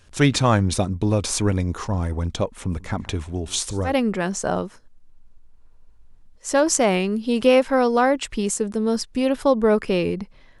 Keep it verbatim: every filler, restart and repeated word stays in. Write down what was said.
Three times that blood-thrilling cry went up from the captive wolf's throat. Wedding dress of. So saying, he gave her a large piece of the most beautiful brocade,